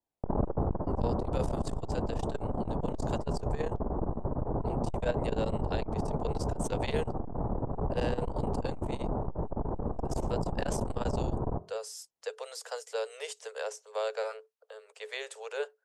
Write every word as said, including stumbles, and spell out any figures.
und braucht über fünfzig Prozent der Stimmen, um den Bundeskanzler zu wählen. Und die werden ja dann eigentlich den Bundeskanzler wählen. Ähm, und irgendwie, das war zum ersten Mal so, dass der Bundeskanzler nicht im ersten Wahlgang ähm, gewählt wurde,